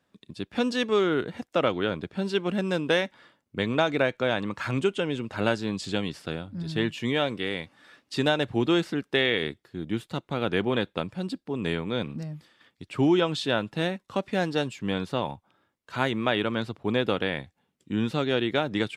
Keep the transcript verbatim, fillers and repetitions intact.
이제 편집을 했더라고요. 근데 편집을 했는데 맥락이랄까요? 아니면 강조점이 좀 달라지는 지점이 있어요. 이제 음. 제일 중요한 게 지난해 보도했을 때 그 뉴스타파가 내보냈던 편집본 내용은 네. 조우영 씨한테 커피 한 잔 주면서 가 임마 이러면서 보내더래. 윤석열이가 네가